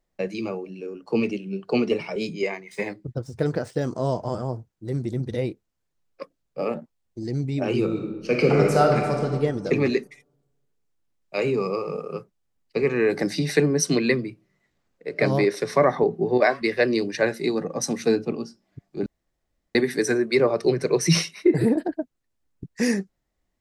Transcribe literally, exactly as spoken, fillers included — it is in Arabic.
القديمه وال- والكوميدي الكوميدي الحقيقي يعني فاهم. انت بتتكلم كافلام، اه اه اه ليمبي ليمبي رايق. اه ليمبي ايوه فاكر ومحمد سعد الفتره دي جامد فيلم قوي. اللي... ايوه آه، آه. فاكر كان في فيلم اسمه الليمبي، كان بي اه في فرحه وهو قاعد بيغني ومش عارف ايه والرقاصه مش راضيه ترقص، يقول لي في ازازه بيره وهتقومي ترقصي.